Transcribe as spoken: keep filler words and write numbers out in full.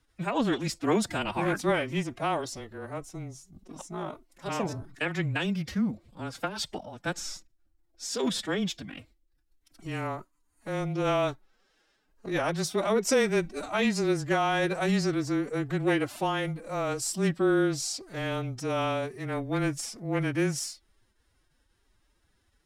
Hauser at least throws kind of hard. Yeah, that's right. He's a power sinker. Hudson's it's not Hudson's power. Averaging ninety-two on his fastball. Like, that's so strange to me. Yeah, and uh, yeah, I just I would say that I use it as a guide. I use it as a, a good way to find uh, sleepers, and uh, you know when it's when it is